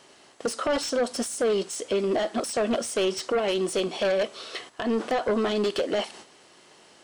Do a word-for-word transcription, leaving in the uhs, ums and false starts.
There's quite a lot of seeds in, uh, not sorry, not seeds, grains in here, and that will mainly get left